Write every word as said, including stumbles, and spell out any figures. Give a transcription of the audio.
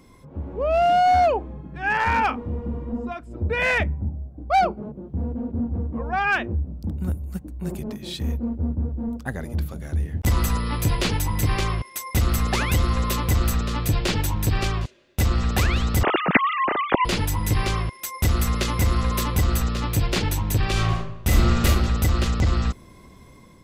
Woo! Yeah! Suck some dick! Woo! All right! Look, look, look at this shit. I gotta get the fuck out of here.